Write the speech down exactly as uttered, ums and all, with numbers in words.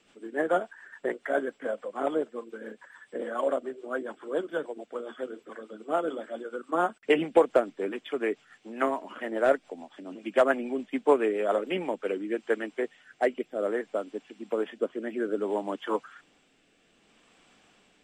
Primera, en calles peatonales donde eh, ahora mismo hay afluencia, como puede ser en Torres del Mar, en la calle del Mar. Es importante el hecho de no generar, como se nos indicaba, ningún tipo de alarmismo, pero evidentemente hay que estar alerta ante este tipo de situaciones y desde luego hemos hecho